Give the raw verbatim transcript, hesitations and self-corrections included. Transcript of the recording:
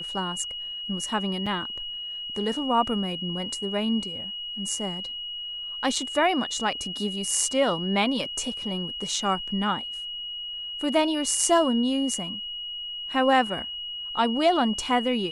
flask and was having a nap, the little robber maiden went to the reindeer and said, "I should very much like to give you still many a tickling with the sharp knife, for then you are so amusing. However, I will untether you